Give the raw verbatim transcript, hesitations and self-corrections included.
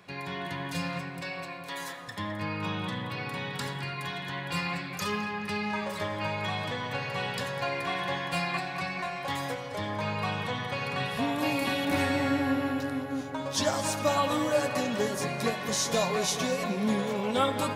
Just follow the record, let's get the story straight. You know the